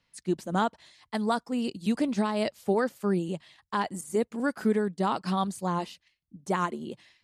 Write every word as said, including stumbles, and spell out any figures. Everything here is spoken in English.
scoops them up. And luckily, you can try it for free at ZipRecruiter.com slash daddy.